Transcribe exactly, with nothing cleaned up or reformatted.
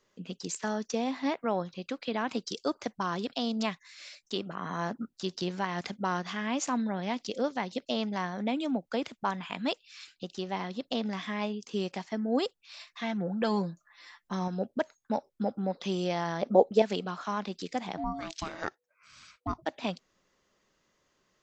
Thì chị sơ chế hết rồi, thì trước khi đó thì chị ướp thịt bò giúp em nha. Chị bỏ chị chị vào thịt bò thái xong rồi á, chị ướp vào giúp em là nếu như một ký thịt bò nạm ấy thì chị vào giúp em là hai thìa cà phê muối, hai muỗng đường, ờ, một bít một một một thìa bột gia vị bò kho thì chị có thể một ít hạt